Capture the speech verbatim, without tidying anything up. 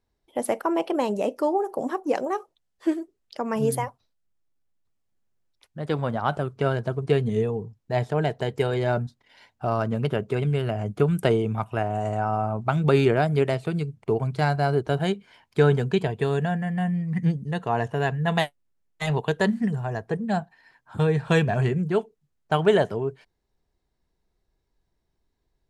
Rồi sẽ có mấy cái màn giải cứu nó cũng hấp dẫn lắm. Còn mày thì Ừ. sao? Nói chung hồi nhỏ tao chơi thì tao cũng chơi nhiều, đa số là tao chơi ờ, ờ, những cái trò chơi giống như là trốn tìm hoặc là ờ, bắn bi rồi đó, như đa số những tụi con trai tao thì tao thấy chơi những cái trò chơi nó nó nó nó gọi là sao ta, nó mang mang một cái tính gọi là tính ờ, hơi hơi mạo hiểm một chút. Tao không biết là tụi